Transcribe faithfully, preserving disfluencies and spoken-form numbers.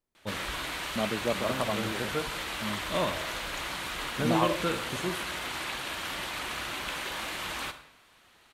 ما بالضبط راح اعمل الفكره اه لازم تشوف